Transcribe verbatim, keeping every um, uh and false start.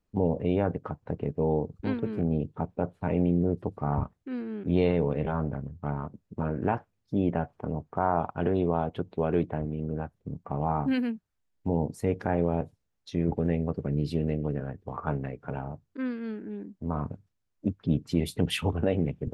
もう エーアール で買ったけど、その時うんうん。に買ったタイミングとか、うんうん。家を選んだのが、まあ、ラッキーだったのか、あるいはちょっと悪いタイミングだったのかは、うんうん。もう正解はじゅうごねんごとかにじゅうねんごじゃないとわかんないから、うんうんうん。まあ、一喜一憂してもしょうがないんだけど、